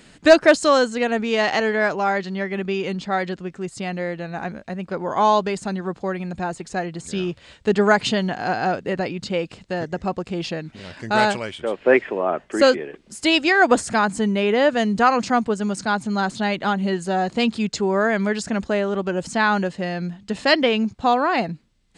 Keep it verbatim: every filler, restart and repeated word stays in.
Bill Kristol is going to be an editor at large, and you're going to be in charge of the Weekly Standard. And I, I think that we're all, based on your reporting in the past, excited to see yeah. the direction uh, that you take the the publication. Yeah, congratulations! Uh, no, thanks a lot. Appreciate so, it. Steve, you're a Wisconsin native, and Donald Trump was in Wisconsin last night on his uh, thank you tour, and we're just going to play a little bit of sound of him defending Paul Ryan.